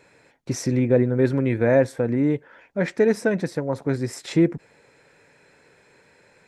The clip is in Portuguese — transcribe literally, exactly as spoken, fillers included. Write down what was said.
que se liga ali no mesmo universo ali. Eu acho interessante, assim, algumas coisas desse tipo.